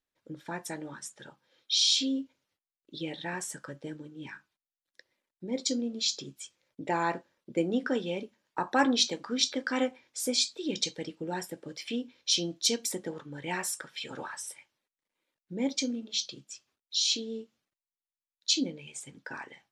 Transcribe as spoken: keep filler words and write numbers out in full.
în fața noastră și era să cădem în ea. Mergem liniștiți, dar de nicăieri apar niște gâște care se știe ce periculoase pot fi și încep să te urmărească fioroase. Mergem liniștiți și cine ne iese în cale?